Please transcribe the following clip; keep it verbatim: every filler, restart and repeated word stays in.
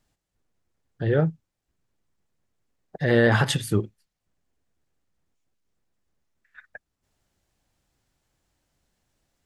ايوه. آه حتشبسوت.